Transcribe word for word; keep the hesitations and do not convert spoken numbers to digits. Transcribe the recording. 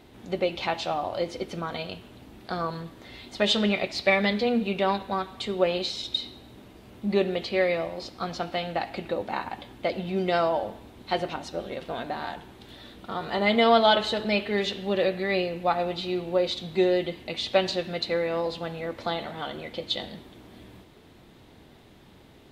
the big catch-all. It's, it's money. Um, especially when you're experimenting, you don't want to waste good materials on something that could go bad, that you know has a possibility of going bad. Um, and I know a lot of soap makers would agree. Why would you waste good, expensive materials when you're playing around in your kitchen?